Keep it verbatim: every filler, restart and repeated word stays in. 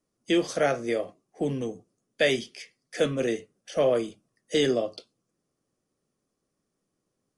Uwchraddio, hwnnw, beic, Cymru, rhoi, aelod